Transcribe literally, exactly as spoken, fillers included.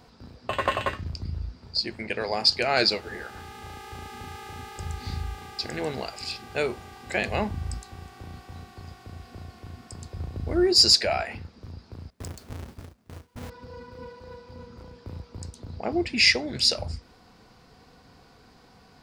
See if we can get our last guys over here. Is there anyone left? Oh, okay, well. Where is this guy? Why won't he show himself?